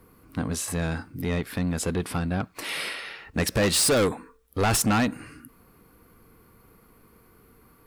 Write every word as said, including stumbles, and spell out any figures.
That was uh, the eight fingers, I did find out. Next page. So, last night,